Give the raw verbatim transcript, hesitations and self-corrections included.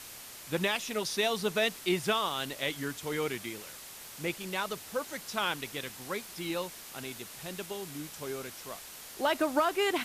The national sales event is on at your Toyota dealer, making now the perfect time to get a great deal on a dependable new Toyota truck. Like a rugged